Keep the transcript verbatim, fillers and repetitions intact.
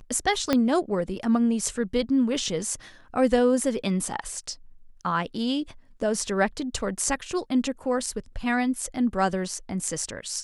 Especially noteworthy among these forbidden wishes are those of incest, that is, those directed towards sexual intercourse with parents and brothers and sisters.